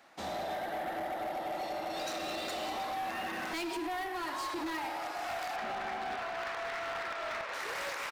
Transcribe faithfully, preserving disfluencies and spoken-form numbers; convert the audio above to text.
Thank you very much. Good night.